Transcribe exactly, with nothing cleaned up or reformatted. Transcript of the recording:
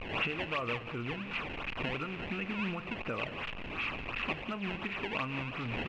şeyle bağdaştırdım. Oradan üstündeki bir motif de var. Aslında bu motif çok anlamsız.